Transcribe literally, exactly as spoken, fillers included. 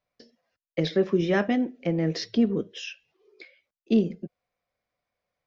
es refugiaven en els quibuts i,